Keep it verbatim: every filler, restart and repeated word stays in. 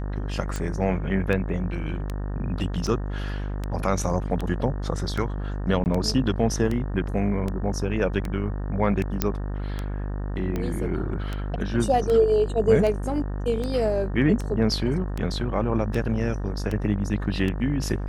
chaque saison, une vingtaine de, d'épisodes. Enfin, ça va prendre du temps, ça c'est sûr. Mais on a aussi de bonnes séries, de, bons, de bonnes séries avec de moins d'épisodes. Et Oui, c'est vrai. euh, Est-ce que je... tu as des, tu as des Ouais. exemples de séries euh, Oui, oui, peut-être bien plus sûr, bien sûr. Alors, la dernière euh, série télévisée que j'ai vue, c'était